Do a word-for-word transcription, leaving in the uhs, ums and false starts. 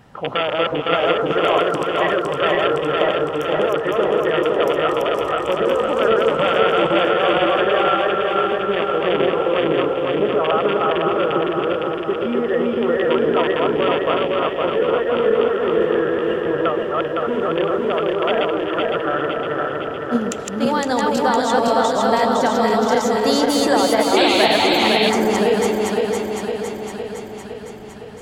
另外呢，我们知道说黄丹教授这是第一次在日本